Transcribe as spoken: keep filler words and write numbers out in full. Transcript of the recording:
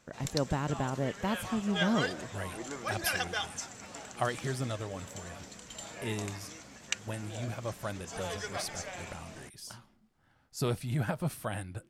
I feel bad about it. That's how you know. Right, absolutely. All right, here's another one for you, is when you have a friend that doesn't respect your boundaries. So if you have a friend